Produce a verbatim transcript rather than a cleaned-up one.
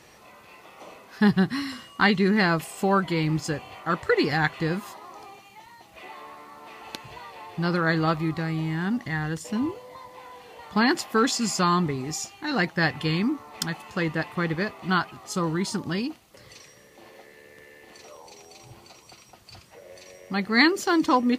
I do have four games that are pretty active. Another I Love You, Diane. Addison. Plants versus. Zombies. I like that game. I've played that quite a bit. Not so recently. My grandson told me